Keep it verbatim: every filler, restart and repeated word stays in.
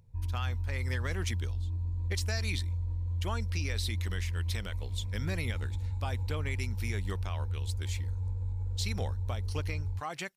time paying their energy bills. It's that easy. Join P S C Commissioner Tim Echols and many others by donating via Your Power Bills this year. See more by clicking project